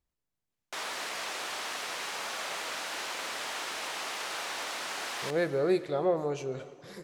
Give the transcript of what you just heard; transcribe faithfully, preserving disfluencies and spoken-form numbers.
Oui, bah oui, clairement, moi je,